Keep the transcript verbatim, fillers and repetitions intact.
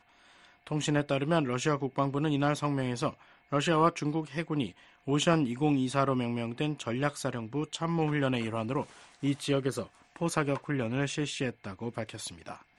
통신에 따르면 러시아 국방부는 이날 성명에서 러시아와 중국 해군이 오션 이천이십사로 명명된 전략사령부 참모훈련의 일환으로 이 지역에서 포사격 훈련을 실시했다고 밝혔습니다.